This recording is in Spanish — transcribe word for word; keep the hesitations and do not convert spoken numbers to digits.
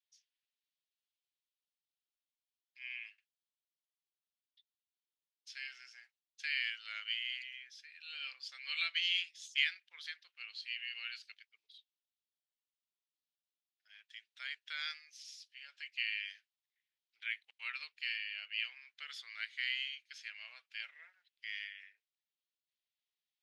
Mm, sí, sí, sí. Sí, la vi, sí, la- o sea, no la vi cien por ciento, pero sí vi varios capítulos. Eh, Teen Titans, fíjate que recuerdo que había un personaje ahí que se llamaba Terra, que